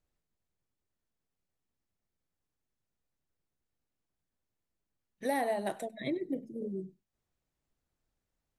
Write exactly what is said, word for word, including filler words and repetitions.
لا لا لا، طماطم بتقول.